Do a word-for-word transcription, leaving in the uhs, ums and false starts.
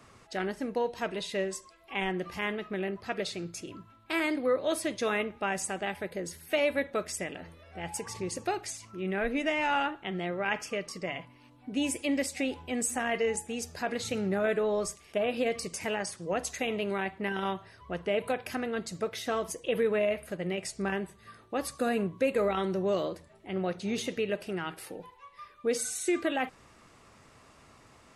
Jonathan Ball Publishers, and the Pan Macmillan Publishing team. And we're also joined by South Africa's favorite bookseller. That's Exclusive Books. You know who they are, and they're right here today. These industry insiders, these publishing know-it-alls, they're here to tell us what's trending right now, what they've got coming onto bookshelves everywhere for the next month, what's going big around the world, and what you should be looking out for. We're super lucky